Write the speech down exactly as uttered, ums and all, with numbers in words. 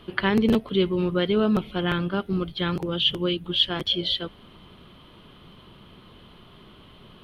kandi no kureba umubare w'amafaranga umuryango washoboye gushakisha.